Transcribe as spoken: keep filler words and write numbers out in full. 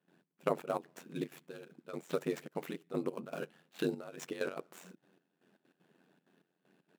framförallt lyfter den strategiska konflikten då, där Kina riskerar att